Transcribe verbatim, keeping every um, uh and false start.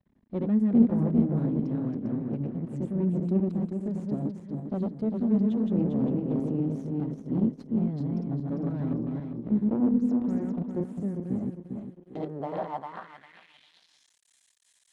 It must be borne in mind, however, in considering the duplex system, that a differential relay is used at each end of the line and forms part of the circuit, and that